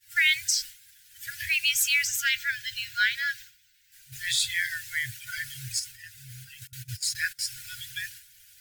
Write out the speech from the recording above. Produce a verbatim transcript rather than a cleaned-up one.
Print from previous years aside from the new lineup? This year we've kind of expanded the lineup with sets a little bit.